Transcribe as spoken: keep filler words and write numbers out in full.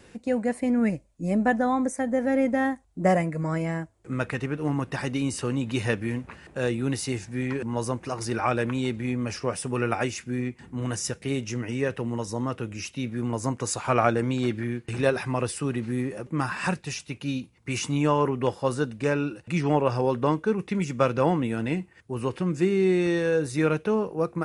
که او گفنوی یم بردوام بسر دورده درنگ مایه. مكاتب الأمم المتحدة إنساني جهة بين يونيسيف بي منظمة الأغذية العالمية بي مشروع سبل العيش بي منسقية جمعيات ومنظمات وجشتي بي منظمة الصحة العالمية بي الهلال الأحمر السوري بي ما حر تشتكي بيشنيار ودخازت قال جيجوان راه هوالدان كر وتمش بردوام يعني وزاتم في زيارته وقت